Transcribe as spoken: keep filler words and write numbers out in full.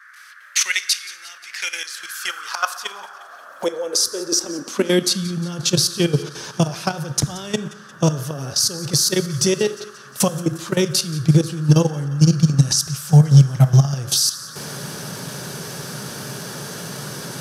pray to you not because we feel we have to. We want to spend this time in prayer to you, not just to uh, have a time of uh, so we can say we did it. Father, we pray to you because we know our neediness before you in our lives.